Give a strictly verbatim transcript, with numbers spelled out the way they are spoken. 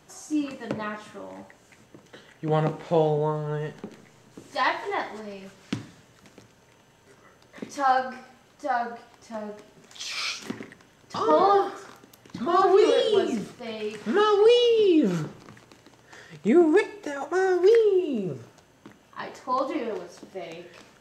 see the natural. You want to pull on it? Definitely. Tug, tug, tug. Told, oh, told you it was fake. My weave! You ripped out my weave! I told you it was fake.